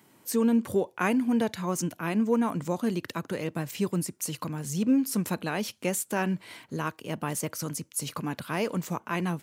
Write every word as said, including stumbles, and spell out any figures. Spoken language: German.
Pro hunderttausend Einwohner und Woche liegt aktuell bei vierundsiebzig Komma sieben. Zum Vergleich, gestern lag er bei sechsundsiebzig Komma drei und vor einer